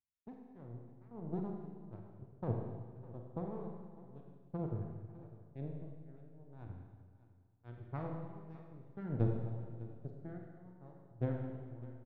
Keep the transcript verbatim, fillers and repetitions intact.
And how concerned is the spiritual health, therefore more